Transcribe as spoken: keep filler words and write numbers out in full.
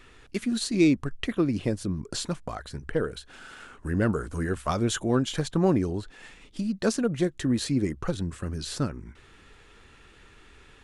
If you see a particularly handsome snuff-box in Paris, remember, though your father scorns testimonials, he doesn't object to receive a present from his son.